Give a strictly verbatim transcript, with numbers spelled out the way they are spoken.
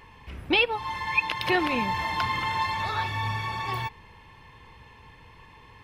Mabel, come here.